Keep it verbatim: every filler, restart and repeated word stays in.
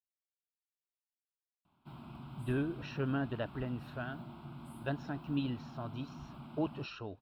deux chemin de la Pleine Fin, vingt-cinq mille cent dix Haute-Chaux